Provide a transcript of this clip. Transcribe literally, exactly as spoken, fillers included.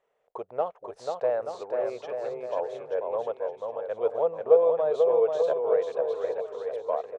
could not withstand the rage and impulse of that moment, and with one blow of my sword separated him from his body.